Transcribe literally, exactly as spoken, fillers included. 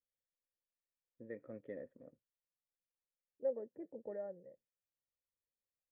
全然関係ないですもん。なんか結構これあんね。